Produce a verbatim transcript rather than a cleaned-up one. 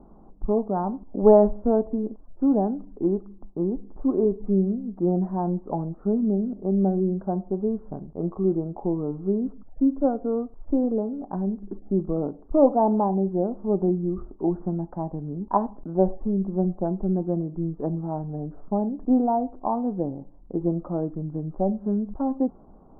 program where thirty students aged eight to eighteen gain hands-on training in marine conservation, including coral reefs, sea turtles, sailing, and seabirds. Program manager for the Youth Ocean Academy at the Saint Vincent and the Grenadines Environment Fund, Delight Oliver, is encouraging Vincentians partic-